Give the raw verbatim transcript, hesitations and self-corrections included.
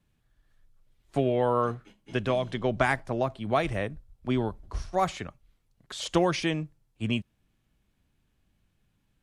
for the dog to go back to Lucky Whitehead. We were crushing him. Extortion. He needs